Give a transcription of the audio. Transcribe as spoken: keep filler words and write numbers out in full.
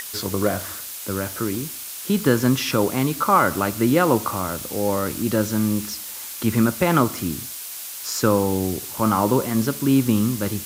So the ref, the referee, he doesn't show any card, like the yellow card, or he doesn't give him a penalty. So Ronaldo ends up leaving, but he